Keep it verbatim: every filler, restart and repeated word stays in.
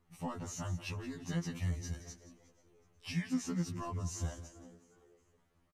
find a sanctuary and dedicate it. Judas and his brothers said,